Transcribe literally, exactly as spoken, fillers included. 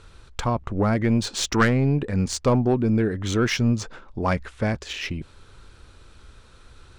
Topped wagons strained and stumbled in their exertions like fat sheep.